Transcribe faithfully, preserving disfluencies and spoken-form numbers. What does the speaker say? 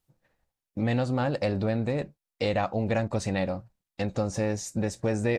Menos mal, el duende era un gran cocinero. Entonces, después de